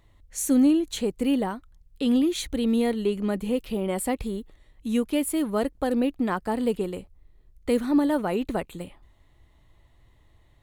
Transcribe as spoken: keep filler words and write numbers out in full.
Sunil छेत्रीला English premier लीगमध्ये खेळण्यासाठी यू.के.चे work permit नाकारले गेले तेव्हा मला वाईट वाटले.